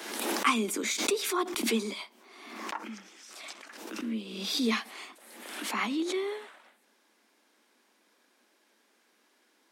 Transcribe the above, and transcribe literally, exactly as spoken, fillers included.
Also, Stichwort Wille. Hier, Weile...